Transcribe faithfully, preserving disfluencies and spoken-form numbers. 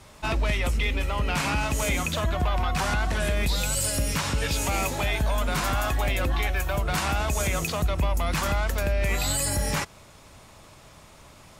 I'm getting it on the highway. I'm talking about my grind page. It's my way on the highway. I'm getting it on the highway. I'm talking about my grind page.